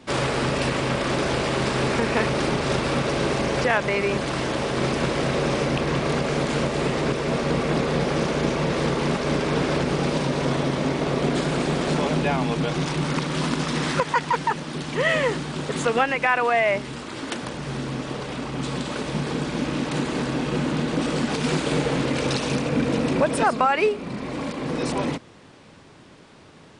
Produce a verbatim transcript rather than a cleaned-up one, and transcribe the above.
Good job, baby. Slow him down a little bit. It's the one that got away. What's up, buddy? This one.